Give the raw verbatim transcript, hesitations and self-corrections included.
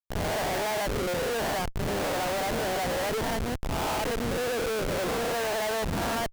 laborando durante varios años, ha aprendido el número de grados más